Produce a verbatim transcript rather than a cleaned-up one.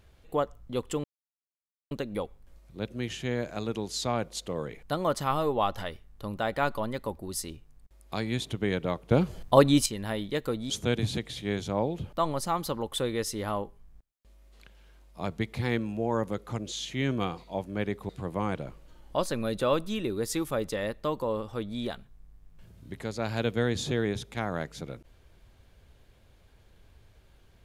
骨肉中的肉。Let me share a little side story. 等我岔開話題，同大家講一個故事。I used to be a doctor. 我以前係一個醫生。thirty-six years old. 當我三十六歲嘅時候 I became more of a consumer of medical provider. 我成為咗醫療嘅消費者多過去醫人。Because I had a very serious car accident.